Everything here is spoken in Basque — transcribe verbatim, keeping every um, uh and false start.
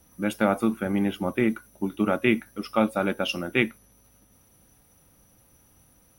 Beste batzuk feminismotik, kulturatik, euskaltzaletasunetik...